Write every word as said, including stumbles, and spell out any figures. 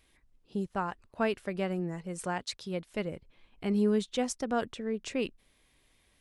he thought, quite forgetting that his latchkey had fitted, and he was just about to retreat